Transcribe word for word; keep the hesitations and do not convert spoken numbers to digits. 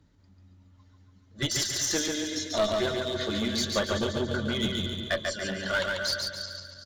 These facilities are available for use by the local community at certain times.